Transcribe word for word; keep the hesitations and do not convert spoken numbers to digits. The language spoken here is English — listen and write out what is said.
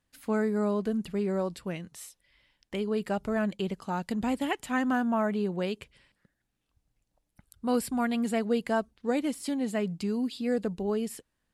four-year-old and three-year-old twins. They wake up around eight o'clock, and by that time I'm already awake. Most mornings I wake up right as soon as I do hear the boys